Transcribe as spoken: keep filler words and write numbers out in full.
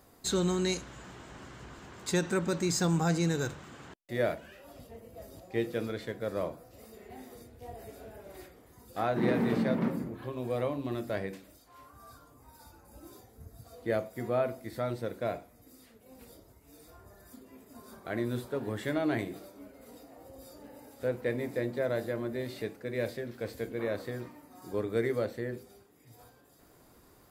Sonawane, Chhatrapati Sambhajinagar. T R के चंद्रशेखर राव आज या देशात उठून उभं राहून म्हणत आहेत की आपकी बार किसान सरकार, आणि नुसतं घोषणा नाही तर त्यांनी त्यांच्या राज्यामध्ये शेतकरी असेल, कष्टकरी असेल, गोरगरीब असेल,